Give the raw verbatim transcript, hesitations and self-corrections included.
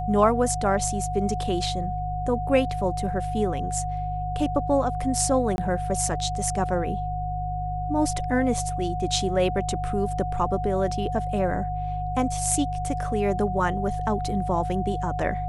Nor was Darcy's vindication, though grateful to her feelings, capable of consoling her for such discovery. Most earnestly did she labor to prove the probability of error, and seek to clear the one without involving the other.